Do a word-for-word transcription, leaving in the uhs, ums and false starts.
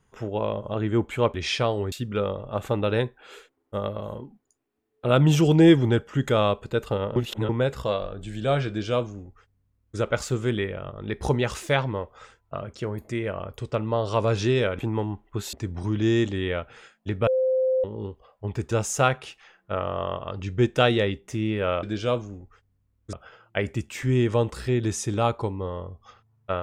pour euh, arriver au plus rapide. Les champs ont cible à Phandalin. Euh, à la mi-journée, vous n'êtes plus qu'à peut-être un kilomètre euh, du village et déjà vous, vous apercevez les, euh, les premières fermes euh, qui ont été euh, totalement ravagées, euh, rapidement possible, brûlées, les, euh, les bâtiments ont, ont été à sac, euh, du bétail a été euh, déjà vous, a été tué, éventré, laissé là comme euh,